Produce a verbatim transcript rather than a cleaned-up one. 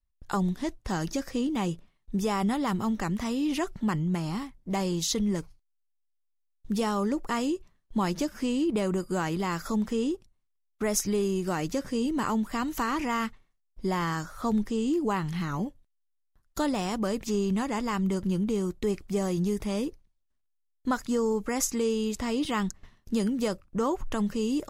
Ông hít thở chất khí này và nó làm ông cảm thấy rất mạnh mẽ, đầy sinh lực. Vào lúc ấy, mọi chất khí đều được gọi là không khí. Presley gọi chất khí mà ông khám phá ra là không khí hoàn hảo. Có lẽ bởi vì nó đã làm được những điều tuyệt vời như thế. Mặc dù Presley thấy rằng những vật đốt trong khí